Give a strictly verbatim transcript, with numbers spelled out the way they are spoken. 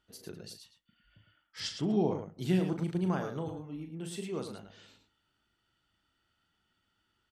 ответственность. Что? Я вот не понимаю, ну, ну серьезно.